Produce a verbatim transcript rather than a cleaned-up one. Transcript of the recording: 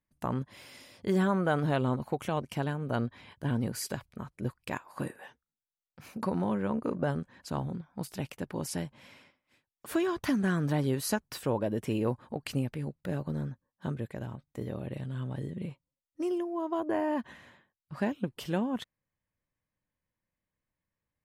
I handen höll han chokladkalendern där han just öppnat lucka sju. God morgon gubben, sa hon och sträckte på sig. Får jag tända andra ljuset, frågade Theo och knep ihop ögonen. Han brukade alltid göra det när han var ivrig. Ni lovade! Självklart.